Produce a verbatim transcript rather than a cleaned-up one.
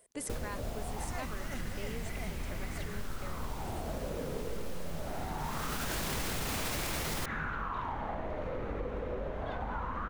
This craft was discovered in days of the terrestrial period.